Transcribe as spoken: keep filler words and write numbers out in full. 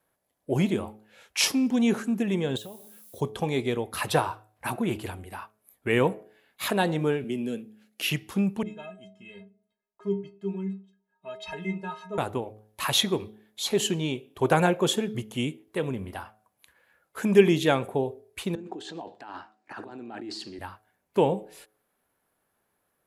오히려 충분히 흔들리면서 고통에게로 가자라고 얘기를 합니다. 왜요? 하나님을 믿는 깊은 뿌리가 있기에 그 밑둥을 잘린다 하더라도 다시금 새순이 돋아날 것을 믿기 때문입니다. 흔들리지 않고 피는 곳은 없다라고 하는 말이 있습니다. 또